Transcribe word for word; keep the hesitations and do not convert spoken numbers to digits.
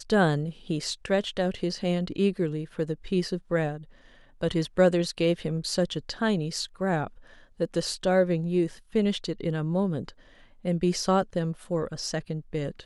Stunned, he stretched out his hand eagerly for the piece of bread, but his brothers gave him such a tiny scrap that the starving youth finished it in a moment, and besought them for a second bit.